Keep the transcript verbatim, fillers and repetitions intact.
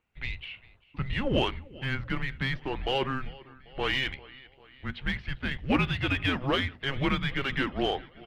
Beach. The new one is going to be based on modern Miami, which makes you think, what are they going to get right and what are they going to get wrong?